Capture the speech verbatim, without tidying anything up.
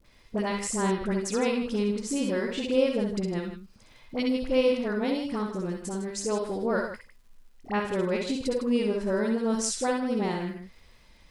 The next time Prince Ring came to see her, she gave them to him, and he paid her many compliments on her skillful work, after which he took leave of her in the most friendly manner.